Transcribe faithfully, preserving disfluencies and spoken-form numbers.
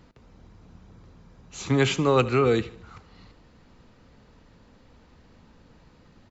смешно джой